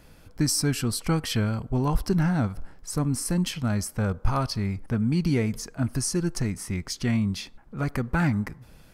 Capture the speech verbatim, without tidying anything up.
This social structure will often have some centralized third party that mediates and facilitates the exchange. Like a bank,